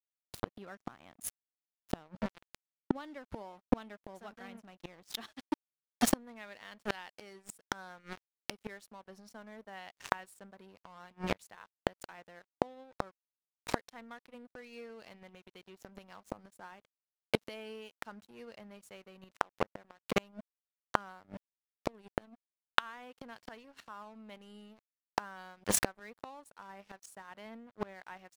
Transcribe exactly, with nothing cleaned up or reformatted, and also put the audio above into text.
with your clients. So wonderful, wonderful. Something, what grinds my gears, Josh? Something I would add to that is um, if you're a small business owner that has somebody on your staff that's either full or part-time marketing for you, and then maybe they do something else on the side, if they come to you and they say they need help with their marketing, um, believe them. I cannot tell you how many um, discovery calls I have sat in where I have